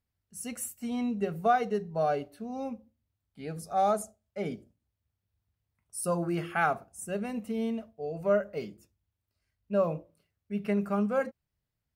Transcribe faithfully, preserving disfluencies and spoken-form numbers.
sixteen divided by two gives us eight. So we have seventeen over eight. Now we can convert